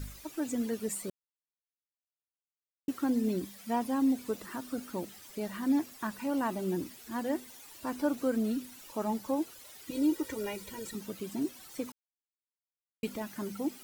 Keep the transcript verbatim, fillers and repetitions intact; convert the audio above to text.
हाफोरजों लोगोसे खननि राजा मुकुट हाफोरखौ देरहानो आखायाव लादोंमोन आरो पाथरगढ़नि खरंखौ बिनि बुथुमनाय धोन सम्पतिजों बिटा खानखौ